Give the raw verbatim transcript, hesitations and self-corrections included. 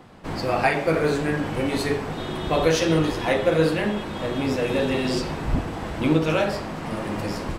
So hyper resonant, when you say percussion is hyper resonant, that means either there is pneumothorax or emphysema.